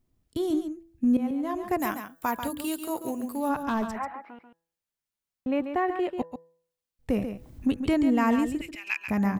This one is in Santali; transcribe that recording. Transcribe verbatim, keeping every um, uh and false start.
ᱤᱧ ᱧᱮᱞ ᱧᱟᱢ ᱠᱟᱱᱟ ᱯᱟᱴᱷᱚᱠᱤᱭᱟᱹ ᱠᱚ ᱩᱱᱠᱩᱣᱟᱜ ᱟᱡᱷᱟᱴ ᱞᱮᱛᱟᱲ ᱜᱮ ᱛᱮ ᱢᱤᱫᱴᱮᱱ ᱞᱟᱹᱞᱤᱥ ᱨᱮ ᱪᱟᱞᱟᱜ ᱠᱟᱱᱟ᱾